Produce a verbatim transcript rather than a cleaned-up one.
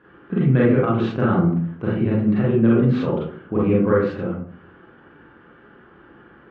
but he made her understand that he had intended no insult when he embraced her.